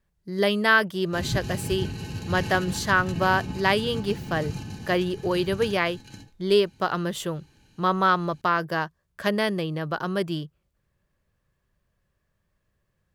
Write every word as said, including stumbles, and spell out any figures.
ꯂꯥꯏꯅꯥꯒꯤ ꯃꯁꯛ ꯑꯁꯤ ꯃꯇꯝ ꯁꯥꯡꯕ ꯂꯥꯌꯦꯡꯒꯤ ꯐꯜ ꯀꯔꯤ ꯑꯣꯏꯔꯕ ꯌꯥꯏ, ꯂꯦꯞꯄ ꯑꯃꯁꯨꯡ ꯃꯃꯥ ꯃꯄꯥꯒ ꯈꯟꯅ ꯅꯩꯅꯕ ꯑꯃꯗꯤ